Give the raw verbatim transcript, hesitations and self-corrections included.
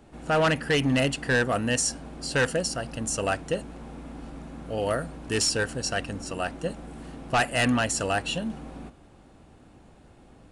If I want to create an edge curve on this surface, I can select it, or this surface, I can select it. If I end my selection,